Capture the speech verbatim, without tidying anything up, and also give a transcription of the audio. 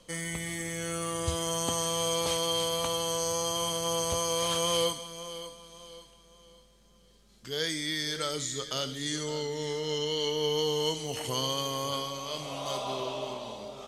غير از علی و محمد